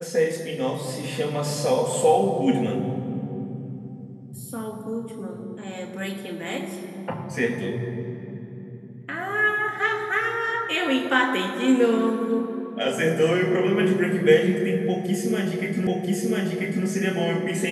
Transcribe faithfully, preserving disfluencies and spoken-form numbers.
série spin-off se chama Saul, Saul Goodman. Saul Goodman, é Breaking Bad? Acertou. Ah, eu empatei de novo. Acertou, e o problema de Breaking Bad é que tem pouquíssima dica que pouquíssima dica que não seria bom. Eu pensei